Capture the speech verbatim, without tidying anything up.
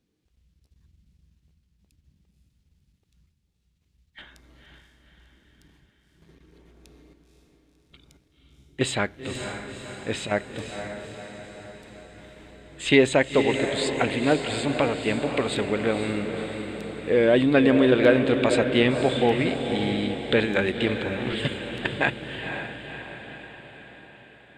Exacto, exacto. Sí, exacto, porque pues al final pues es un pasatiempo, pero se vuelve un... eh, hay una línea muy delgada entre pasatiempo, hobby y pérdida de tiempo, ¿no?